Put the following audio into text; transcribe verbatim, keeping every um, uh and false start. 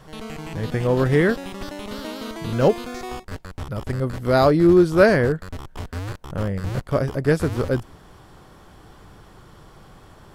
Anything over here? Nope. Nothing of value is there. I mean, I guess it's... it's